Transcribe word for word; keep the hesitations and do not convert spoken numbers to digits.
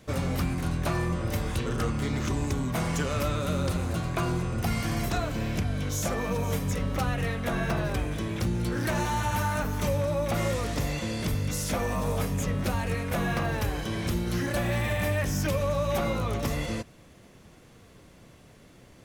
Robin Hood Så ti pare me Rahot Så ti pare me